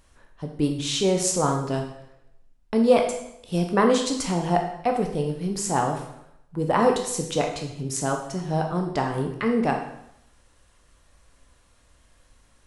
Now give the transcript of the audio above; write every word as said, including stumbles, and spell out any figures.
had been sheer slander, and yet he had managed to tell her everything of himself without subjecting himself to her undying anger.